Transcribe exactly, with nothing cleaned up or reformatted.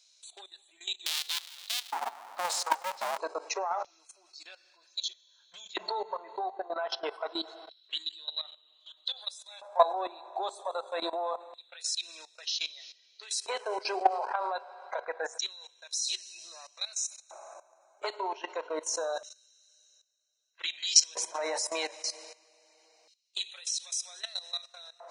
сходят религию. Этот чувак, люди толпами, толпами начали входить в религию Аллаха. Кто восславит хвалой Господа твоего и проси у него прощения. То есть это уже у Мухаммад, как это сделал Тафсир Ибн Аббас, это уже, как говорится, приблизилась твоя смерть. И восхваляй Аллаха